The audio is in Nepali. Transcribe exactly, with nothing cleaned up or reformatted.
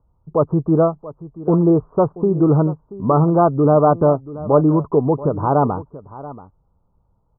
पछितिर उनले सस्ती दुल्हन महँगा दुल्हाबाट बलिउडको मुख्य धारामा